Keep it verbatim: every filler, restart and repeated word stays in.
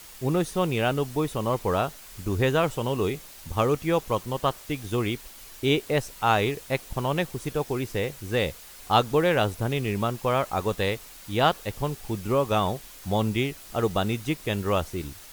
ঊনৈশ শ নিৰানব্বৈ চনৰ পৰা দুহেজাৰ চনলৈ ভাৰতীয় প্ৰত্নতাত্ত্বিক জৰীপ (এ এছ আই)ৰ এক খননে সূচিত কৰিছে যে আকবৰে ৰাজধানী নিৰ্মাণ কৰাৰ আগতে ইয়াত এখন ক্ষুদ্ৰ গাঁও, মন্দিৰ আৰু বাণিজ্যিক কেন্দ্ৰ আছিল।